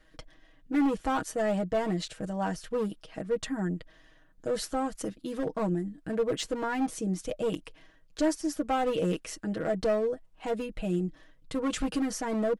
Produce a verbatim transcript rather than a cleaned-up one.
Many thoughts that I had banished for the last week had returned, those thoughts of evil omen under which the mind seems to ache, just as the body aches under a dull, heavy pain to which we can assign no